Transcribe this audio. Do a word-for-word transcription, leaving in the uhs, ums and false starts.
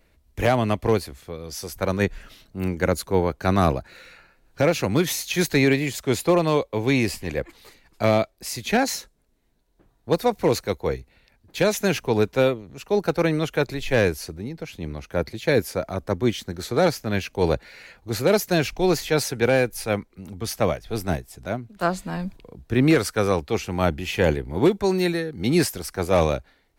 прямо напротив, со стороны городского канала. Хорошо, мы чисто юридическую сторону выяснили. А сейчас вот вопрос какой. Частная школа — это школа, которая немножко отличается, да не то, что немножко отличается от обычной государственной школы. Государственная школа сейчас собирается бастовать, вы знаете, да? Да, знаем. Премьер сказал, то, что мы обещали, мы выполнили. Министр сказала,